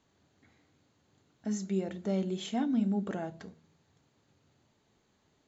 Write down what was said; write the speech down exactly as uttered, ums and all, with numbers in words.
сбер дай леща моему брату